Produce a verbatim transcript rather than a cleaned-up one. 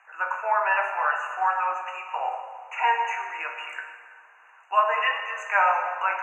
the core metaphors for those people tend to reappear. Well, they didn't just go, like,